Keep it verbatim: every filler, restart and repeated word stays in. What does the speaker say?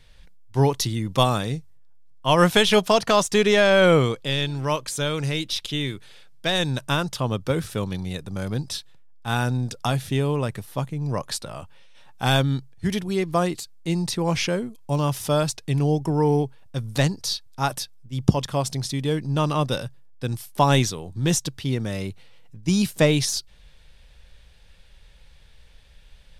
Brought to you by our official podcast studio in Rock Zone H Q. Ben and Tom are both filming me at the moment, and I feel like a fucking rock star. Um, who did we invite into our show on our first inaugural event at the podcasting studio? None other than Faisal, Mister P M A, the face